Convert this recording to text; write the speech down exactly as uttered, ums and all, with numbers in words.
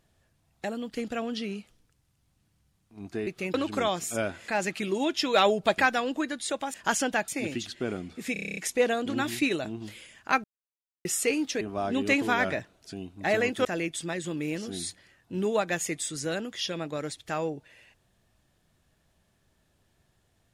ela não tem para onde ir. Não tem. tem no cross. É. Casa que lute, a U P A, cada um cuida do seu paciente. A Santa Paciente. E fica esperando. E fica esperando uhum, na fila. Uhum. Agora, recente, tem vaga não tem vaga. Sim, não Aí ela entrou em leitos mais ou menos Sim. no H C de Suzano, que chama agora Hospital